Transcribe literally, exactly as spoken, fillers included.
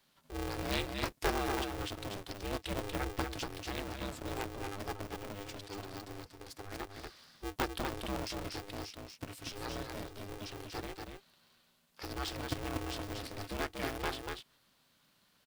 Vale, esto no lo hemos nosotros, entonces yo quiero que hagan para nosotros, ¿eh? No hay influencia pública porque yo no he hecho este documento de esta manera. Pacto entre los institutos profesionales de educación sanitaria. Además, en la primera fase de legislatura, que además